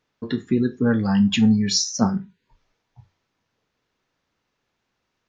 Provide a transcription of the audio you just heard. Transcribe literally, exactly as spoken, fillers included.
to Philip Wehrlein Junior's son.